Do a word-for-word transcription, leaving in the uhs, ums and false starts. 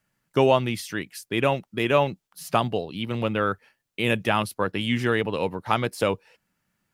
go on these streaks. They don't they don't stumble even when they're in a down spurt. They usually are able to overcome it. So